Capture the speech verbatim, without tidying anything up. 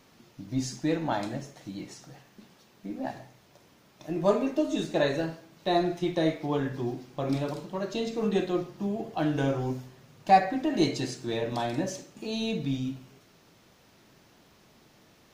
B square minus three ए square ठीक आहे. आणि फॉर्म्युला तोच यूज करायचा. Tan theta equal to formula फक्त थोडा चेंज करून देतो. To under root capital H square minus A B